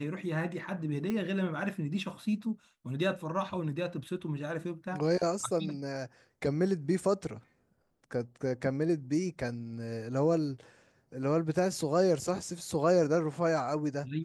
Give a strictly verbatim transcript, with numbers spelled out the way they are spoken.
هيروح يهادي حد بهديه غير لما يبقى عارف ان دي شخصيته، وان دي هتفرحه، وان دي هتبسطه، ومش عارف ايه وبتاع. وهي اصلا آه، كملت بيه فترة. كانت كملت بيه، كان آه، اللي هو ال- اللي هو البتاع الصغير، صح؟ سيف الصغير ده الرفيع قوي ده.